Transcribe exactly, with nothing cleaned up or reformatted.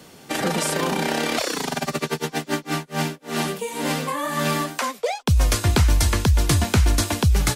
for the soul.